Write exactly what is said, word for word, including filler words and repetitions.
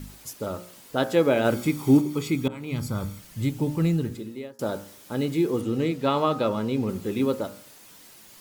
आसता ताच्या वेळारची खूब अशीं गाणीं आसात जीं कोंकणीन रचिल्लीं आसात आनी जीं अजुनूय गांवा गांवांनी म्हणटलीं वतात